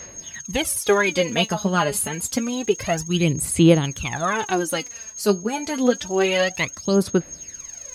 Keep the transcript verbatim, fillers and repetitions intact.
This story didn't make a whole lot of sense to me because we didn't see it on camera. I was like, so when did LaToya get close with